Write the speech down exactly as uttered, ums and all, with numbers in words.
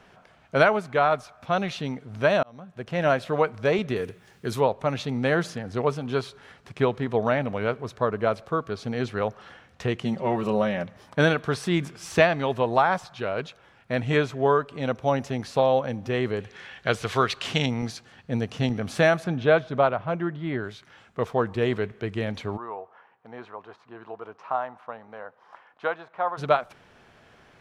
And that was God's punishing them, the Canaanites, for what they did as well, punishing their sins. It wasn't just to kill people randomly. That was part of God's purpose in Israel, taking over the land. And then it precedes Samuel, the last judge, and his work in appointing Saul and David as the first kings in the kingdom. Samson judged about one hundred years before David began to rule in Israel, just to give you a little bit of time frame there. Judges covers about